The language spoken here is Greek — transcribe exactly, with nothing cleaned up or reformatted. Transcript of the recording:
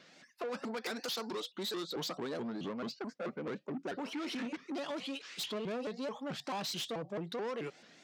Έχουμε κάνει τόσα μπρος-πίσω όσα χρόνια γνωριζόμαστε. Όχι, όχι, όχι, στο λέω γιατί έχουμε φτάσει στο απόλυτο όριο.